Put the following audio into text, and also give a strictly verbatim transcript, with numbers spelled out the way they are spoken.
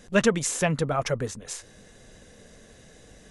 Let her be sent about her business.